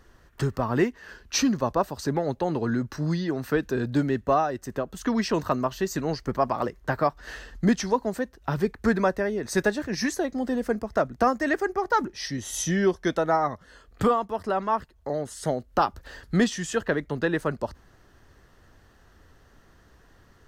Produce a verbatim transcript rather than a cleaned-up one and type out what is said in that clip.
te parler, tu ne vas pas forcément entendre le pouls en fait de mes pas, et cetera. Parce que oui, je suis en train de marcher, sinon je peux pas parler, d'accord? Mais tu vois qu'en fait, avec peu de matériel, c'est-à-dire juste avec mon téléphone portable. T'as un téléphone portable? Je suis sûr que t'en as un. Peu importe la marque, on s'en tape. Mais je suis sûr qu'avec ton téléphone portable,